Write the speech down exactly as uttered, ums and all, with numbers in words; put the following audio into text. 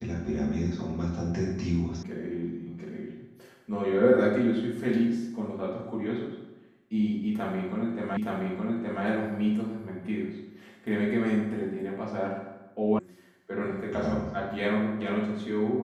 que las pirámides son bastante antiguas. Increíble, increíble. No, yo de verdad que yo soy feliz con los datos curiosos y, y también con el tema, y también con el tema de los mitos desmentidos. Créeme que me entretiene pasar horas, pero en este caso Claro, aquí ya no, ya anocheció